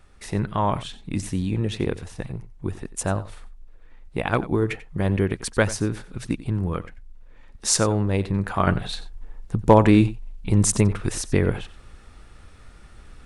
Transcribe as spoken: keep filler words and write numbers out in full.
In art is the unity of a thing with itself, the outward rendered expressive of the inward, the soul made incarnate, the body instinct with spirit.